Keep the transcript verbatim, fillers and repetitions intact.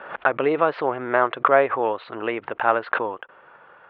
I believe I saw him mount a grey horse and leave the palace court.